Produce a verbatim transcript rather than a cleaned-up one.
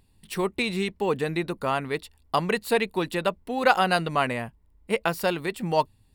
ਛੋਟੀ ਜਿਹੀ ਭੋਜਨ ਦੀ ਦੁਕਾਨ ਵਿੱਚ ਅੰਮ੍ਰਿਤਸਰੀ ਕੁਲਚੇ ਦਾ ਪੂਰਾ ਆਨੰਦ ਮਾਣਿਆ। ਇਹ ਅਸਲ ਵਿੱਚ ਮੌ